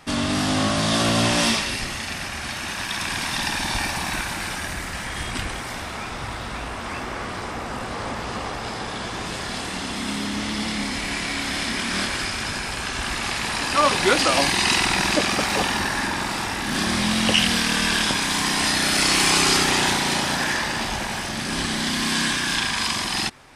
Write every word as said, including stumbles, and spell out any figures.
That was good though.